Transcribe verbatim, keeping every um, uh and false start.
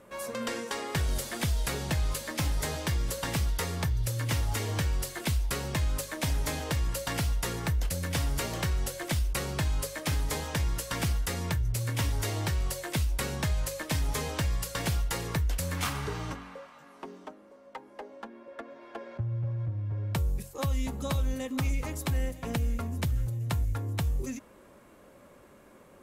Before you go, let me explain.